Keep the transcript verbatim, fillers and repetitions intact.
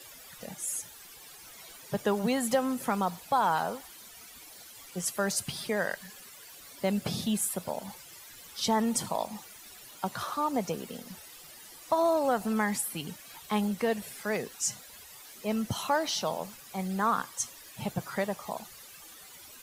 practice. But the wisdom from above is first pure, then peaceable, gentle, accommodating, full of mercy and good fruit, impartial and not hypocritical.